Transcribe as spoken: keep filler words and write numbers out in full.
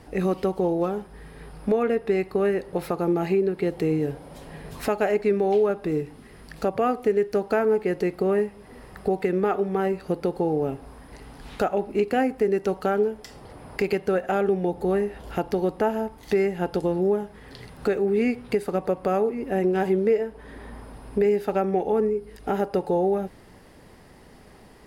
E ho toko ua, mole pe koe o whakamahino kia te ia. Whaka eki mo ua pe, ka pau tene tokanga kia te koe, ko ke mau mai ho toko ua. Ka o ikai tene tokanga, ke ke toi alu mo koe, ha toko taha pe ha toko ua, koe uhi ke whakapapaui ai ngahi mea, me he whakamooni a ha toko ua.